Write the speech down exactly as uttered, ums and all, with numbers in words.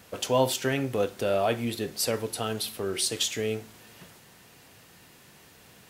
a twelve string, but uh, I've used it several times for six string.